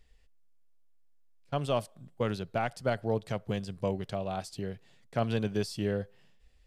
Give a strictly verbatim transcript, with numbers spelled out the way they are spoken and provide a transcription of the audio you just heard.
Comes off, what is it, back-to-back World Cup wins in Bogota last year. Comes into this year.